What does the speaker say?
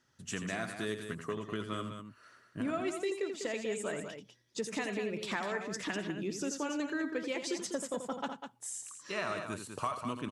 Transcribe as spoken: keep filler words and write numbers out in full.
gymnastics, ventriloquism. You know. always think of Shaggy as like just kind of being the coward who's kind of the useless one in the group, but he actually does a lot. Yeah, like this pot smoking